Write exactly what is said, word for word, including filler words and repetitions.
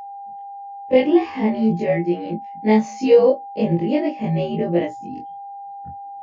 Perla Honey Jardine nació en Río de Janeiro, Brasil.